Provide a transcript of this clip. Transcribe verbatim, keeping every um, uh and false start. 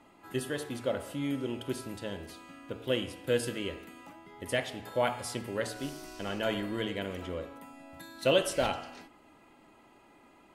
This recipe's got a few little twists and turns, but please persevere. It's actually quite a simple recipe and I know you're really going to enjoy it. So let's start.